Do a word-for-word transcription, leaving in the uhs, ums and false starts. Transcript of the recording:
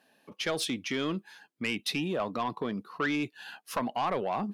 Chelsea June, Métis, Algonquin Cree from Ottawa.